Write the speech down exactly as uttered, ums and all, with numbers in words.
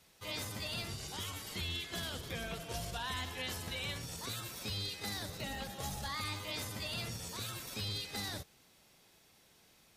Dressed in, I see the girls walk by dressed in. I see the girls walk by dressed in. I see the